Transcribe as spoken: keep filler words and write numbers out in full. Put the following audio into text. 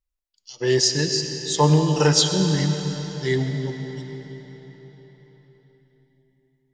A veces son un resumen de un documento.